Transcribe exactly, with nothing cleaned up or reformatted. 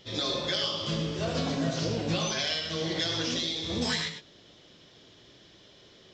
No gum. Gum. Gum.